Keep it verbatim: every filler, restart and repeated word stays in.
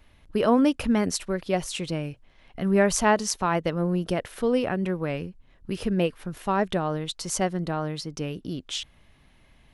We only commenced work yesterday, and we are satisfied that when we get fully underway, we can make from five dollars to seven dollars a day each.